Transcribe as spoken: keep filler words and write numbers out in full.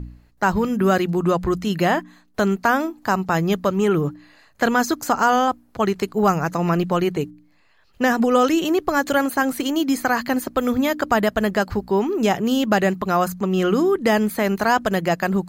tahun dua ribu dua puluh tiga tentang kampanye pemilu, termasuk soal politik uang atau money politik. Nah, Bu Loli, ini pengaturan sanksi ini diserahkan sepenuhnya kepada penegak hukum, yakni Badan Pengawas Pemilu dan Sentra Penegakan Hukum